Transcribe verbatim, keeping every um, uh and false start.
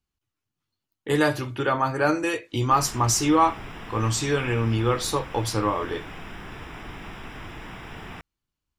Es la estructura más grande y más masiva conocido en el universo observable.